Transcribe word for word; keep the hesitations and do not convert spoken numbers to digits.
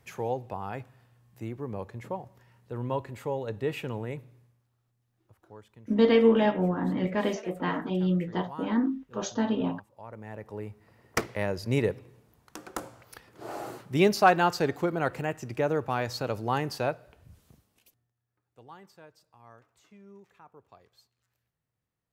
controlled by the remote control. The remote control additionally, of course, bere bulegoan elkarrizketa egin bitartean, postariak automatically as needed. The inside and outside equipment are connected together by a set of line set. The line sets are two copper pipes